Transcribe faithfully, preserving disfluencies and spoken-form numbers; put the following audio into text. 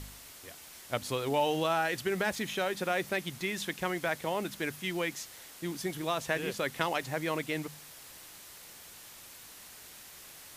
Yeah, absolutely. Well, uh, it's been a massive show today. Thank you, Diz, for coming back on. It's been a few weeks since we last had yeah. you, so I can't wait to have you on again.